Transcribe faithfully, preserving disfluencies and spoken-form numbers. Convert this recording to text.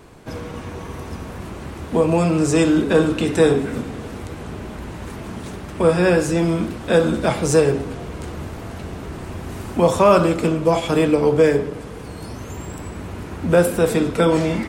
ومنزل الكتاب وهازم الأحزاب وخالق البحر العباب بث في الكون